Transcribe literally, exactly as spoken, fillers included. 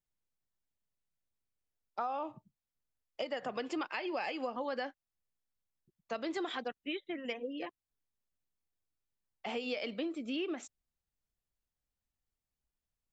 اه. ايه ده؟ طب انت ما ايوه ايوه هو ده. طب انت ما حضرتيش اللي هي، هي البنت دي مس...